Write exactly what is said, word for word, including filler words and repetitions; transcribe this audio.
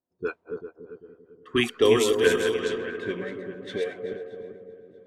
tweak those steps to make it check.